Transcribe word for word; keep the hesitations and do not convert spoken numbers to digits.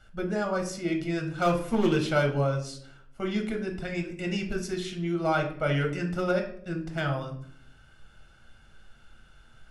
But now I see again how foolish I was, for you can attain any position you like by your intellect and talent.